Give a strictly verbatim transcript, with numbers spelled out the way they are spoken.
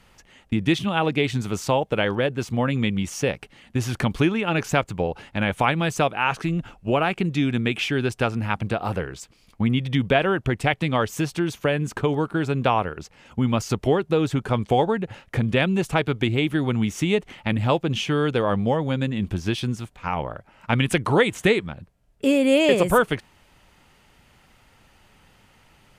The additional allegations of assault that I read this morning made me sick. This is completely unacceptable, and I find myself asking what I can do to make sure this doesn't happen to others. We need to do better at protecting our sisters, friends, coworkers, and daughters. We must support those who come forward, condemn this type of behavior when we see it, and help ensure there are more women in positions of power. I mean, it's a great statement. It is. It's a perfect